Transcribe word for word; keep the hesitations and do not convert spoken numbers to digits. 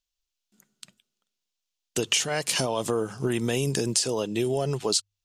The track, however, remained until a new one was